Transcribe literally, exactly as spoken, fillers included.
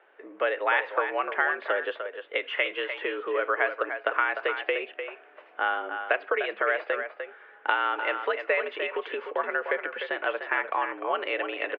but it lasts for one turn, so it just it changes to whoever has the, the highest H P. Um, that's pretty interesting. Um, inflicts damage equal to four hundred fifty percent of attack on one enemy and